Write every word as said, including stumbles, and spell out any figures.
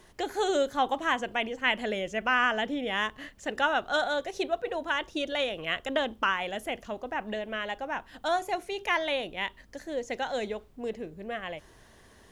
ก็คือเขาก็พาฉันไปที่ชายทะเลใช่ป่ะแล้วทีเนี้ยฉันก็แบบเออเออก็คิดว่าไปดูพระอาทิตย์อะไรอย่างเงี้ยก็เดินไปแล้วเสร็จเขาก็แบบเดินมาแล้วก็แบบเออเซลฟี่กันอะไรอย่างเงี้ยก็คือฉันก็เออยกมือถือขึ้นมาอะไร